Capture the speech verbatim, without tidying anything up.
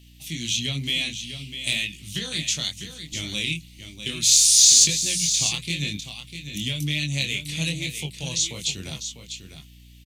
He was a young man, and very attractive young lady. They were sitting there talking, and the young man had a cut-ahead football sweatshirt on.